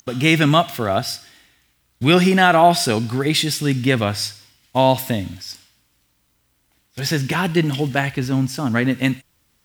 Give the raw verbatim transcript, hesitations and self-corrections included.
but gave him up for us, will he not also graciously give us all things? So it says God didn't hold back his own son, right? And, and